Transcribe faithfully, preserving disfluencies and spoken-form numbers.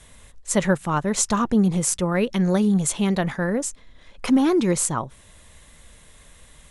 said her father, stopping in his story and laying his hand on hers. "Command yourself."